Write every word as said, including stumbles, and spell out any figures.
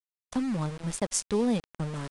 Someone must have stolen it from us.